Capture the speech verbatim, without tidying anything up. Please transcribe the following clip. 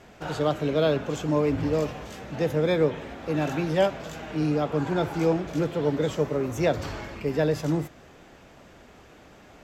que se va a celebrar el próximo veintidós de febrero en Armilla y a continuación nuestro Congreso Provincial, que ya les anuncio.